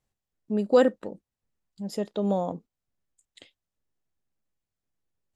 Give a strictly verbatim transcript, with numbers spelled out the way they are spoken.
mi cuerpo, en cierto modo.